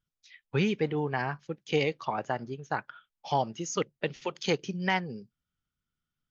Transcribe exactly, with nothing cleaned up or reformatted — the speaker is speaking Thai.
เฮ้ยไปดูนะฟุตเค้กของอาจารย์ยิ่งศักดิ์หอมที่สุดเป็นฟุตเค้กที่แน่น